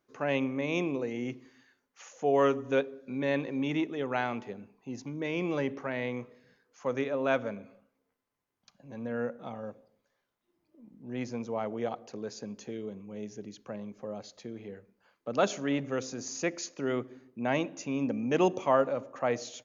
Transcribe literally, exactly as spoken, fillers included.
praying mainly for the men immediately around him. He's mainly praying for the eleven. And then there are reasons why we ought to listen to and ways that he's praying for us too here. But let's read verses six through nineteen, the middle part of Christ's